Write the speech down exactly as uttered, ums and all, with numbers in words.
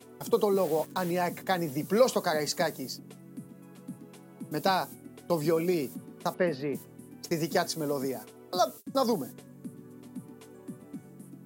αυτό το λόγο, αν η ΑΕΚ κάνει διπλό στο Καραϊσκάκης, μετά το βιολί θα παίζει στη δικιά της μελωδία. Αλλά να δούμε.